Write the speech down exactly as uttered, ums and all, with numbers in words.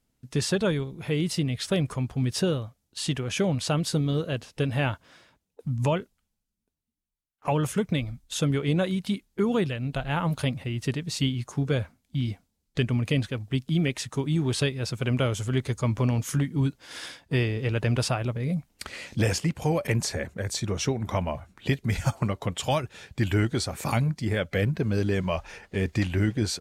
det sætter jo Haiti i en ekstremt kompromitteret situation, samtidig med, at den her vold avler flygtninge, som jo ender i de øvrige lande, der er omkring Haiti, det vil sige i Cuba, i den Dominikanske Republik, i Mexico, i U S A, altså for dem, der jo selvfølgelig kan komme på nogle fly ud, øh, eller dem, der sejler væk. Ikke? Lad os lige prøve at antage, at situationen kommer lidt mere under kontrol. Det lykkedes at fange de her bandemedlemmer. Det lykkedes